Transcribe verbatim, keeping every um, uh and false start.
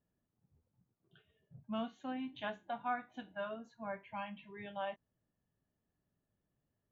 Mostly just the hearts of those who are trying to realize